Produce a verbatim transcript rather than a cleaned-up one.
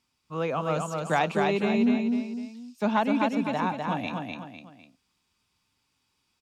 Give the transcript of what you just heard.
Well, like almost, like almost graduating. graduating. So how do so you how get to that, that point? point?